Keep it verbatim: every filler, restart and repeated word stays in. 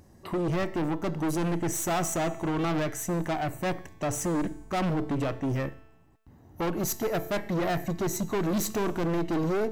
हुई है कि वक्त गुजरने के साथ साथ कोरोना वैक्सीन का इफेक्ट तासीर कम होती जाती है और इसके इफेक्ट या एफिकेसी को रिस्टोर करने के लिए